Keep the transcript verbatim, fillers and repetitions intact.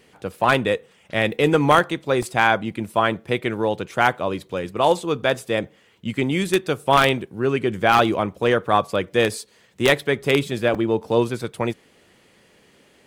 to find it. And in the Marketplace tab, you can find pick and roll to track all these plays. But also with Betstamp, you can use it to find really good value on player props like this. The expectation is that we will close this at twenty.